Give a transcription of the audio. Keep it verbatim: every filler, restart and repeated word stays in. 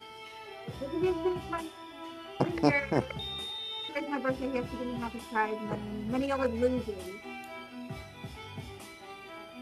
It's my birthday yesterday and happy pride money. Money always loses.